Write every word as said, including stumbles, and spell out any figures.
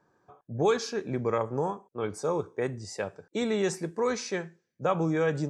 больше либо равно ноль целых пять десятых. Или, если проще, дабл ю один